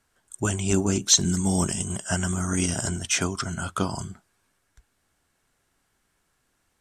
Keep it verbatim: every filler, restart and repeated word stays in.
When he awakes in the morning, Anna Maria and the children are gone.